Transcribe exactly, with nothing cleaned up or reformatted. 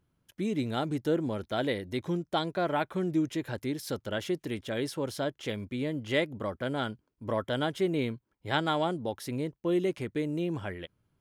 स्पिरिंगांभीतर मरताले देखून तांकां राखण दिवचेखातीर सतराशें त्रेचाळीस वर्सा चॅम्पियन जॅक ब्रॉटनान, ब्रॉटनाचे नेम, ह्या नांवान बॉक्सिंगेंत पयले खेपे नेम हाडले.